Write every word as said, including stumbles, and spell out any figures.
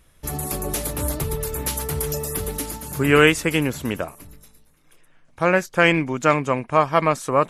브이오에이 세계뉴스입니다. 팔레스타인 무장정파 하마스와